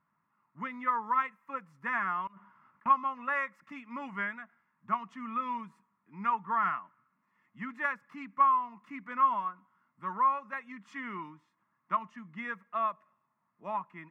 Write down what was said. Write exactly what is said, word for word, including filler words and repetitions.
When your right foot's down, come on, legs, keep moving. Don't you lose no ground. You just keep on keeping on the road that you choose. Don't you give up walking